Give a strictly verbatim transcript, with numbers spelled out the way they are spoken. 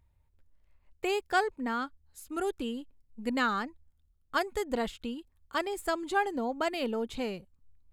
તે કલ્પના, સ્મૃતિ, જ્ઞાન, અંતદૃષ્ટિ અને સમજણનો બનેલો છે.